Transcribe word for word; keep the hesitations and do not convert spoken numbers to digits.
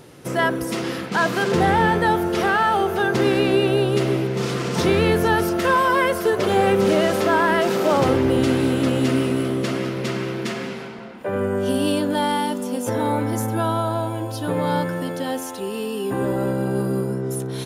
Steps of the man of Calvary, Jesus Christ, who gave his life for me. He left his home, his throne, to walk the dusty road.